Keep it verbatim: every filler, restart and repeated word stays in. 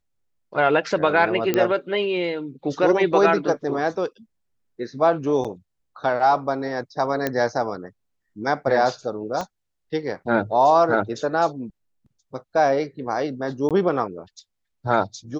और अलग से चलो बघाड़ने की मतलब, जरूरत नहीं है, कुकर में वो ही कोई बघाड़ दो दिक्कत नहीं, उसको। मैं तो इस बार जो हो, खराब बने अच्छा बने जैसा बने, मैं हाँ प्रयास करूंगा। ठीक है। हाँ और हाँ इतना पक्का है कि भाई मैं जो भी बनाऊंगा, हाँ। जो